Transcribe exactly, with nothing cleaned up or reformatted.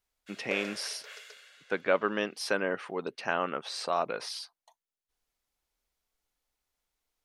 contains the government center for the town of Sodus.